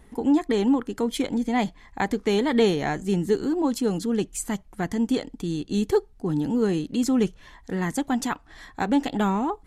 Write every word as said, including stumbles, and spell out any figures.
cũng nhắc đến một cái câu chuyện như thế này. À, thực tế là để à, gìn giữ môi trường du lịch sạch và thân thiện thì ý thức của những người đi du lịch là rất quan trọng. À, bên cạnh đó